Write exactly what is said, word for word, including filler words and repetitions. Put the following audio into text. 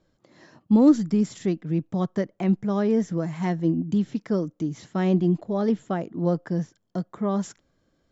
Most districts reported employers were having difficulties finding qualified workers across